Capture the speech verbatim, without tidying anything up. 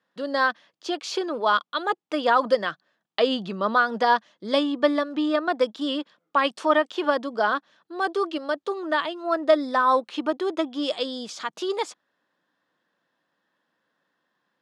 ꯑꯗꯨꯅ ꯆꯦꯛꯁꯤꯟꯋꯥ ꯑꯃꯠꯇ ꯌꯥꯎꯗꯅ ꯑꯩꯒꯤ ꯃꯃꯥꯡꯗ ꯂꯩꯕ ꯂꯝꯕꯤ ꯑꯃꯗꯒꯤ ꯄꯥꯏꯊꯣꯔꯛꯈꯤꯕ ꯑꯗꯨꯒ ꯃꯗꯨꯒꯤ ꯃꯇꯨꯡꯗ ꯑꯩꯉꯣꯟꯗ ꯂꯥꯎꯈꯤꯕꯗꯨꯗꯒꯤ ꯑꯩ ꯁꯥꯊꯤꯅ